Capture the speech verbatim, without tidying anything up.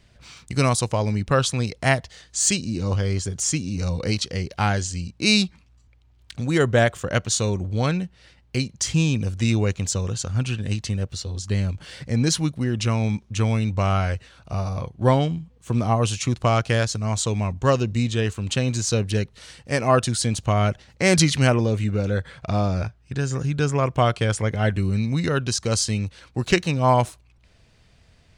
You can also follow me personally at C E O Hayes. That's C E O H A I Z E. We are back for episode one eighteen of The Awakened Soul. That's one hundred eighteen episodes. Damn. And this week we are jo- joined by uh, Rome from the Hours of Truth podcast, and also my brother B J from Change the Subject and R two Cents Pod and Teach Me How to Love You Better. Uh, he does he does a lot of podcasts like I do, and we are discussing. We're kicking off